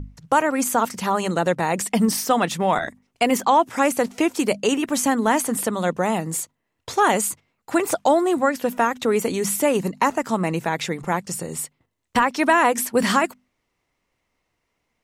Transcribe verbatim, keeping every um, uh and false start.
buttery soft Italian leather bags, and so much more. And is all priced at fifty to eighty percent less than similar brands. Plus, Quince only works with factories that use safe and ethical manufacturing practices. Pack your bags with high